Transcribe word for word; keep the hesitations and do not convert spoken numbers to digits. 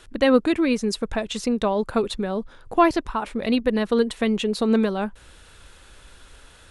But there were good reasons for purchasing Dol Cote Mill, quite apart from any benevolent vengeance on the miller.